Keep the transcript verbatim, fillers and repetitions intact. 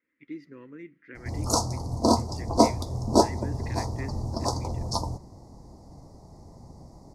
It is normally dramatic with adjectives, diverse characters, and meter.